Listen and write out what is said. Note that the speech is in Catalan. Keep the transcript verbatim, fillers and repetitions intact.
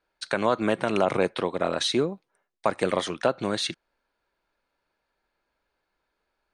que no admeten la retrogradació perquè el resultat no és sinònim.